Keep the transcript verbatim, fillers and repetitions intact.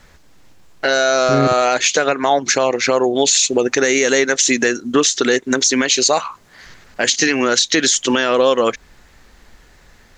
آه، اشتغل معاهم شهر شهر ونص، وبعد كده ايه الاقي نفسي دوست، لقيت نفسي ماشي صح، اشتري اشتري ستمية قرار.